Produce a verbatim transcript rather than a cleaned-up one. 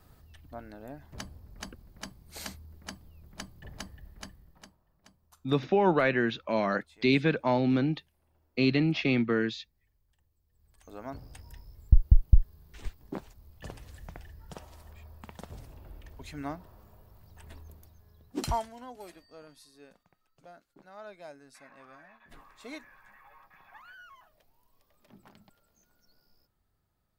Lan nereye? The four writers are David Almond, Aidan Chambers. O zaman bu kim lan? Amına koyduklarım size. Ben ne ara geldin sen eve? Çekil.